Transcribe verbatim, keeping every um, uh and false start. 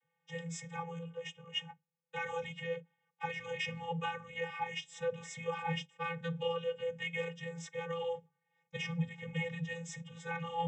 جنسی تمایل داشته باشن، در حالی که پژوهش ما بر روی هشتصد و سی و هشت فرد بالغ دگر جنسگرا نشون میده که میل جنسی تو زنها